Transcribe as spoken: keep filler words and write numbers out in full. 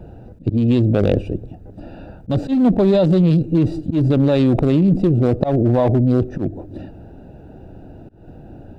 її збереження. Насильно пов'язані із, із землею українців звертав увагу Мірчук.